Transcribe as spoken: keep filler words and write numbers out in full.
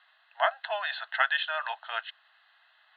Mantou is a traditional local